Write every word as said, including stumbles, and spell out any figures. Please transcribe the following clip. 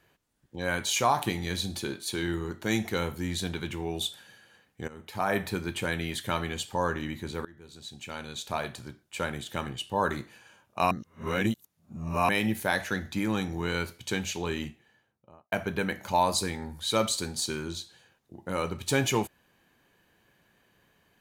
Yeah, it's shocking, isn't it, to think of these individuals, you know, tied to the Chinese Communist Party, because every business in China is tied to the Chinese Communist Party, um, manufacturing, dealing with potentially uh, epidemic-causing substances, uh, the potential